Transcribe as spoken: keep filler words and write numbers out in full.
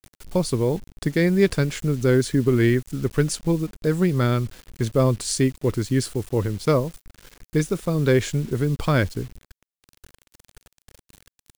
possible to gain the attention of those who believe that the principle that every man is bound to seek what is useful for himself is the foundation of impiety.